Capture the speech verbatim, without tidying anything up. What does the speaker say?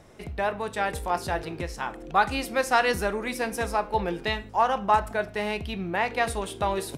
Turbo charge fast charging के साथ। बाकी इसमें सारे जरूरी सेंसर्स आपको मिलते हैं। और अब बात करते हैं कि मैं क्या सोचता हूँ इस